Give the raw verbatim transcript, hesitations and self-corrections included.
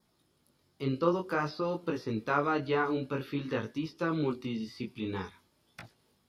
En todo caso, presentaba ya un perfil de artista multidisciplinar.